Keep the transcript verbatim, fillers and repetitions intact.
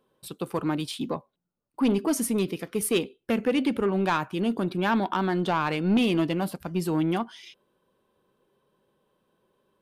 sotto forma di cibo. Quindi questo significa che se per periodi prolungati noi continuiamo a mangiare meno del nostro fabbisogno,